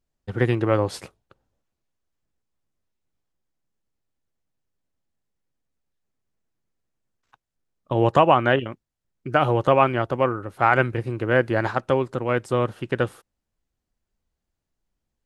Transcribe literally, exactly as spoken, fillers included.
بريكنج باد اصلا. هو طبعا ايوه. لا هو طبعا يعتبر في عالم بريكنج باد، يعني حتى والتر وايت ظهر فيه كده في.